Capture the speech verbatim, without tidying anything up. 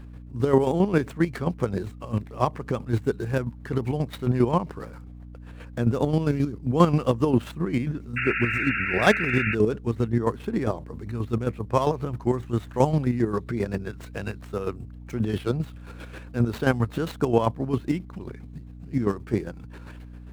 there were only three companies, uh, opera companies, that have could have launched a new opera. And the only one of those three that was even likely to do it was the New York City Opera, because the Metropolitan, of course, was strongly European in its in its uh, traditions, and the San Francisco Opera was equally European.